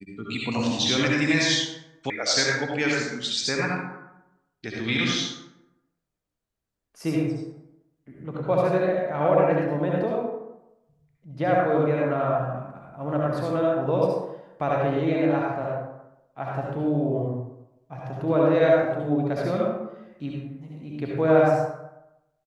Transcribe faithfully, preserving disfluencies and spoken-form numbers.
tu equipo no funcione, tienes por hacer copias de tu sistema, de tu virus. Sí, lo que puedo hacer ahora en este momento, ya puedo enviar una, a una persona o dos para que lleguen hasta, hasta, tu, hasta tu aldea, hasta tu ubicación y, y que puedas